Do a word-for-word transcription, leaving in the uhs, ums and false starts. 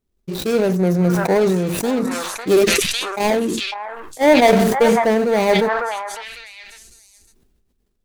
as mesmas coisas, assim, e ele vai, é, vai despertando algo